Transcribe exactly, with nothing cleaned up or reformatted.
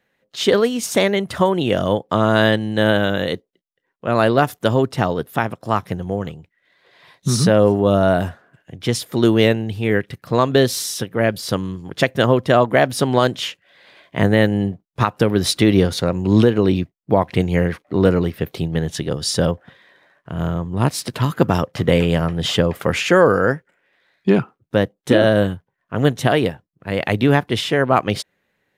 Chili San Antonio on, uh, well, I left the hotel at five o'clock in the morning. Mm-hmm. So uh, I just flew in here to Columbus, grabbed some, checked in the hotel, grabbed some lunch, and then popped over to the studio. So I'm literally walked in here literally fifteen minutes ago. So um, lots to talk about today on the show for sure. Yeah. But yeah. Uh, I'm going to tell you, I, I do have to share about my